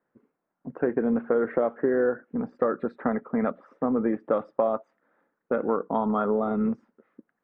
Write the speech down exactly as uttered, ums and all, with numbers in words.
I'll take it into Photoshop here. I'm going to start just trying to clean up some of these dust spots that were on my lens